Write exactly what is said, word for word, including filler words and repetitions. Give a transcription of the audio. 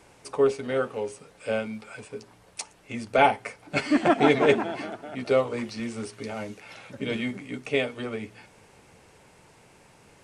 Course in Miracles, and I said, he's back. You don't leave Jesus behind. You know, you, you can't really